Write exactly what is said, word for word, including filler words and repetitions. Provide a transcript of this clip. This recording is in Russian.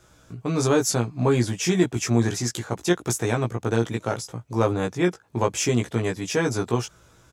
Он называется «Мы изучили, почему из российских аптек постоянно пропадают лекарства». Главный ответ – вообще никто не отвечает за то, что